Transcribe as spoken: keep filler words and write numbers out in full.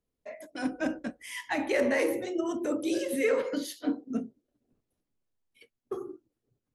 Aqui é dez minutos, quinze eu acho.